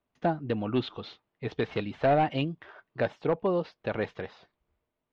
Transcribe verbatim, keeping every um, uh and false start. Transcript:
De moluscos, especializada en gastrópodos terrestres.